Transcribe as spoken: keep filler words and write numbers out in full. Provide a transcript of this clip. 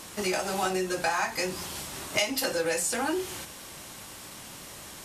the other one in the back and enter the restaurant.